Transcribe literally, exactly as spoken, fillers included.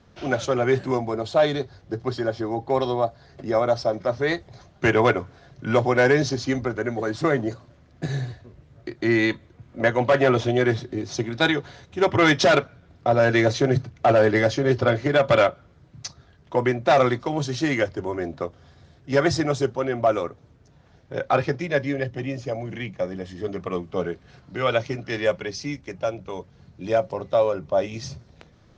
Una sola vez estuvo en Buenos Aires, después se la llevó Córdoba y ahora Santa Fe, pero bueno, los bonaerenses siempre tenemos el sueño. Eh, me acompañan los señores eh, secretarios. Quiero aprovechar a la delegación, a la delegación extranjera para comentarle cómo se llega a este momento. Y a veces no se pone en valor. Eh, Argentina tiene una experiencia muy rica de la asociación de productores. Veo a la gente de APRESID que tanto le ha aportado al país